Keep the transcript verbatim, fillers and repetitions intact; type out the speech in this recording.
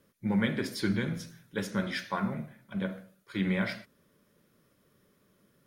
Im Moment des Zündens lässt man die Spannung an der Primärspule